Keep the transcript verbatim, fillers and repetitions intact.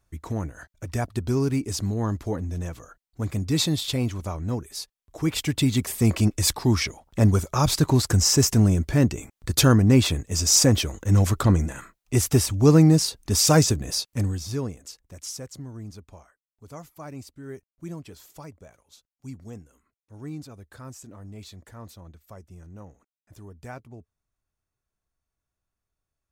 Corner, adaptability is more important than ever. When conditions change without notice, quick strategic thinking is crucial, and with obstacles consistently impending, determination is essential in overcoming them. It's this willingness, decisiveness, and resilience that sets Marines apart. With our fighting spirit, we don't just fight battles, we win them. Marines are the constant our nation counts on to fight the unknown, and through adaptable